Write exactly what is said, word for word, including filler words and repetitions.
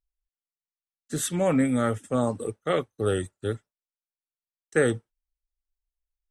This morning I found a calculator taped